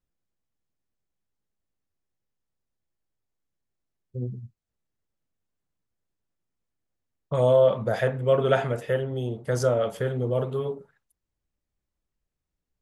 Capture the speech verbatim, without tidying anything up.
اه، بحب برضو لأحمد حلمي كذا فيلم برضو.